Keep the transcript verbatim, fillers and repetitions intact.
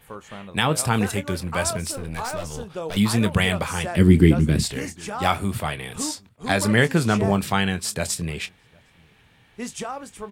Now it's time to take those investments to the next level by using the brand behind every great investor, Yahoo Finance, as America's number one finance destination. His job is to